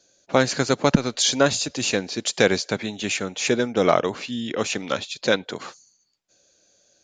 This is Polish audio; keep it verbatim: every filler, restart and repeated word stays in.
Pańska zapłata to trzynaście tysięcy czterysta pięćdziesiąt siedem dolarów i osiemnaście centów.